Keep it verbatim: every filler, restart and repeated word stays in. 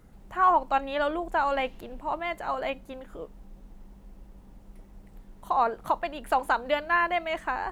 ถ้าออกตอนนี้แล้วลูกจะเอาอะไรกินพ่อแม่จะเอาอะไรกินคือขอขอเป็นอีกสองสามเดือนหน้าได้ไหมคะ